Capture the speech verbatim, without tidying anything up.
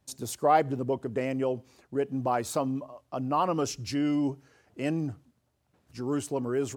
It's described in the book of Daniel, written by some anonymous Jew in Jerusalem or Israel.